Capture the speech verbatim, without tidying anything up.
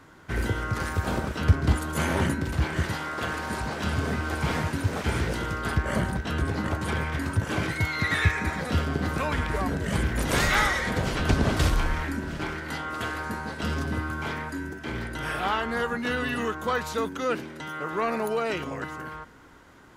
I never knew you were quite so good at running away, Arthur.